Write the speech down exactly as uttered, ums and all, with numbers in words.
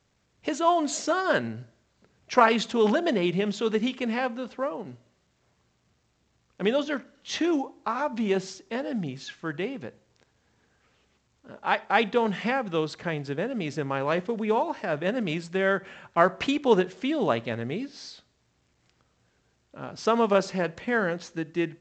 His own son tries to eliminate him so that he can have the throne. I mean, those are two obvious enemies for David. I, I don't have those kinds of enemies in my life, but we all have enemies. There are people that feel like enemies. Uh, some of us had parents that did